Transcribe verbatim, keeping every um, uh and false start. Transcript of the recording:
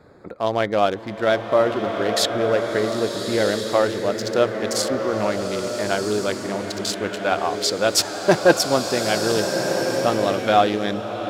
But, oh my god, if you drive cars where the brakes squeal like crazy, like the D R M cars or lots of stuff, it's super annoying to me, and I really like being able to just switch that off. So that's that's one thing I've really found a lot of value in.